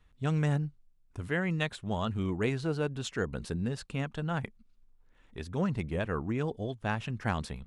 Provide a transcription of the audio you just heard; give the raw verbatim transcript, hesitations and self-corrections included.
Young men, the very next one who raises a disturbance in this camp tonight is going to get a real old-fashioned trouncing.